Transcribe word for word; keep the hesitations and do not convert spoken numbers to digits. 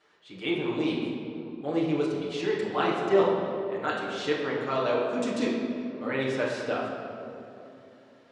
She gave him leave, only he was to be sure to lie still, and not to shiver and call out "hoo-choo-choo" or any such stuff.